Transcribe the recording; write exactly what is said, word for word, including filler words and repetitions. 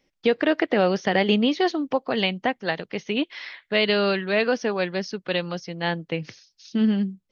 Yo creo que te va a gustar. Al inicio es un poco lenta, claro que sí, pero luego se vuelve súper emocionante.